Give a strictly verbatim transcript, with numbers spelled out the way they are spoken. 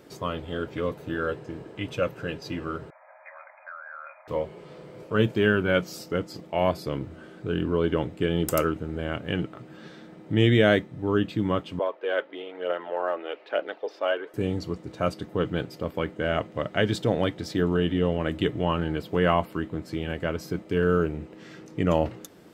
This line here, if you look here at the H F transceiver. So right there, that's that's awesome. You really don't get any better than that. And maybe I worry too much about that, being that I'm more on the technical side of things with the test equipment and stuff like that. But I just don't like to see a radio when I get one and it's way off frequency and I got to sit there and, you know,